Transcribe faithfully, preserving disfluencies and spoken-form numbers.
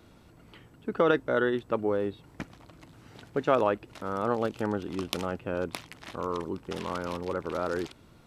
Two codec batteries, double A's, which I like. Uh, I don't like cameras that use the NiCads or lithium ion, whatever batteries.